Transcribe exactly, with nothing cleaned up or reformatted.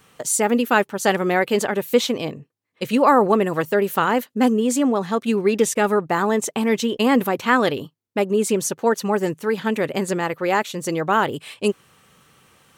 seventy-five percent of Americans are deficient in. If you are a woman over thirty-five, magnesium will help you rediscover balance, energy, and vitality. Magnesium supports more than three hundred enzymatic reactions in your body, including